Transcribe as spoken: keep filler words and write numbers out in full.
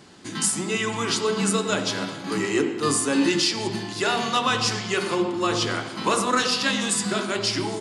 С нею вышла незадача, но я это залечу. Я на Вачу ехал плача, возвращаюсь хохочу.